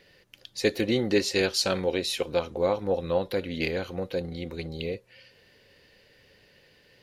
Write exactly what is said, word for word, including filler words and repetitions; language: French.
Cette ligne dessert Saint-Maurice-sur-Dargoire, Mornan, Taluyers, Montagny, Brignais.